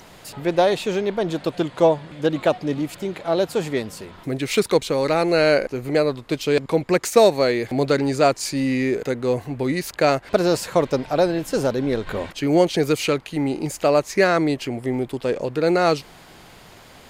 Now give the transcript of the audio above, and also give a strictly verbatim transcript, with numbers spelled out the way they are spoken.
Wydaje się, że nie będzie to tylko delikatny lifting, ale coś więcej. Będzie wszystko przeorane. Wymiana dotyczy kompleksowej modernizacji tego boiska. Prezes Horten Areny Cezary Mielko. Czyli łącznie ze wszelkimi instalacjami, czy mówimy tutaj o drenażu.